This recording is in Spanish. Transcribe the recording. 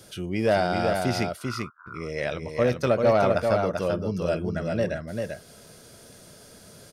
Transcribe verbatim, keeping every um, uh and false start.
su vida, vida física, física, que a lo mejor esto lo acaba abrazando todo el mundo de alguna manera. manera.